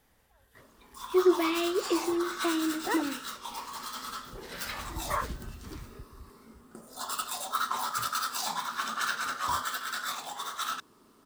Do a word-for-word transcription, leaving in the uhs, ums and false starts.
His way isn't the same as mine.